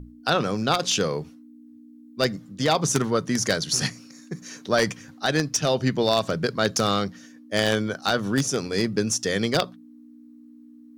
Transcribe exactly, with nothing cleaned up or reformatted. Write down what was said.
I don't know, not show. Like the opposite of what these guys are saying. Like, I didn't tell people off. I bit my tongue. And I've recently been standing up